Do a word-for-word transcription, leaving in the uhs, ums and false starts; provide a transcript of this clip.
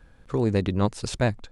Truly they did not suspect.